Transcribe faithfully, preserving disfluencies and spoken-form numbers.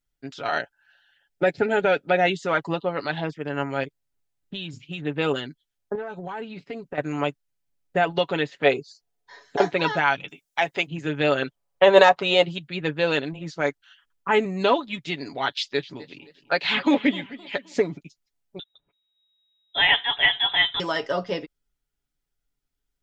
I'm sorry. Like sometimes I like I used to like look over at my husband and I'm like, he's he's a villain. And they're like, why do you think that? And I'm like, that look on his face. Something about it. I think he's a villain. And then at the end he'd be the villain and he's like, I know you didn't watch this movie. Like how are you guessing these? Like, okay,